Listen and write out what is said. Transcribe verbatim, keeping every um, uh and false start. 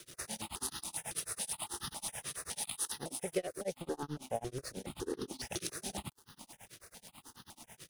I forget like one